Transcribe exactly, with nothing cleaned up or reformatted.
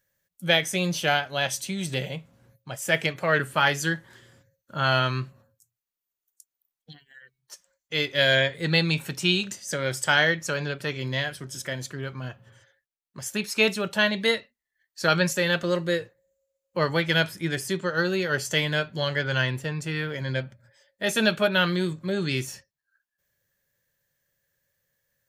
vaccine shot last Tuesday, my second part of Pfizer. Um, and it uh, it made me fatigued, so I was tired. So I ended up taking naps, which just kind of screwed up my my sleep schedule a tiny bit. So I've been staying up a little bit, or waking up either super early or staying up longer than I intend to, and end up I just end up putting on mov movies.